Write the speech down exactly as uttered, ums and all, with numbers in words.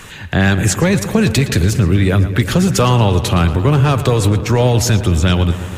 Um, it's great. It's quite addictive, isn't it, really? And because it's on all the time, we're going to have those withdrawal symptoms now when it